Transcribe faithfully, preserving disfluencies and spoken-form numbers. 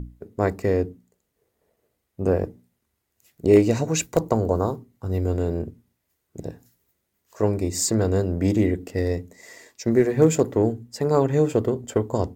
막 이렇게 네 얘기하고 싶었던 거나 아니면은 네 그런 게 있으면은 미리 이렇게 준비를 해오셔도 생각을 해오셔도 좋을 것 같아요.